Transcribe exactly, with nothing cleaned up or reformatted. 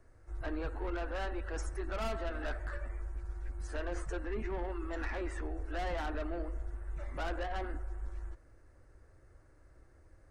أن يكون ذلك استدراجا لك، سنستدرجهم من حيث لا يعلمون بعد أن